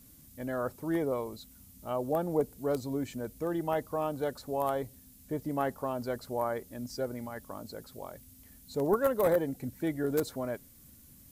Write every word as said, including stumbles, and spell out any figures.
and there are three of those. Uh, one with resolution at thirty microns X Y, fifty microns X Y, and seventy microns X Y. So we're going to go ahead and configure this one at